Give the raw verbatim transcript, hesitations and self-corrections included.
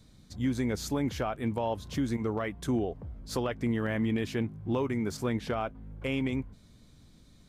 Using a slingshot involves choosing the right tool, selecting your ammunition, loading the slingshot, aiming,